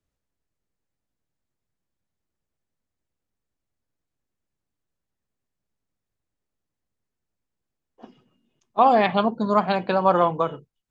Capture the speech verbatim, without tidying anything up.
اه يعني احنا ممكن نروح هناك كده مرة ونجرب.